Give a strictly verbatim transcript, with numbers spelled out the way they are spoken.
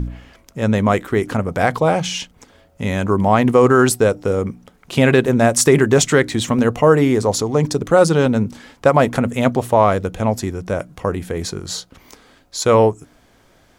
and they might create kind of a backlash and remind voters that the candidate in that state or district who's from their party is also linked to the president, and that might kind of amplify the penalty that that party faces. So